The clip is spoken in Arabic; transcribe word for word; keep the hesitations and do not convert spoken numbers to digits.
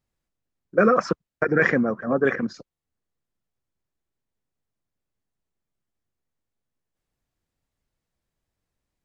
لا لا، اصل واد رخم او كان واد رخم الصراحه.